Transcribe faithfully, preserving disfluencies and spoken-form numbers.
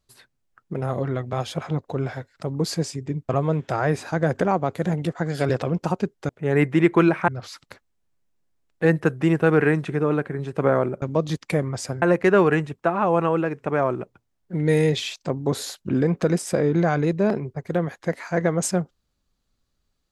ما انا هقول لك بقى، اشرح لك كل حاجه. طب بص يا سيدي، انت طالما انت عايز حاجه هتلعب بعد كده هنجيب حاجه غاليه. طب انت حاطط يعني اديني كل حاجه. نفسك انت اديني طيب الرينج كده، اقول لك الرينج تبعي ولا لا. بادجت كام مثلا؟ على كده والرينج بتاعها وانا اقول لك تبعي ولا لا. ماشي. طب بص، اللي انت لسه قايل لي عليه ده انت كده محتاج حاجه مثلا